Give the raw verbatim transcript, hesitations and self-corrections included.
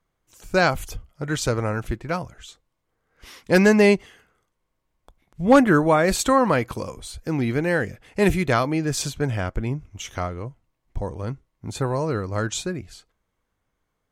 theft under seven hundred fifty dollars. And then they wonder why a store might close and leave an area. And if you doubt me, this has been happening in Chicago, Portland, and several other large cities.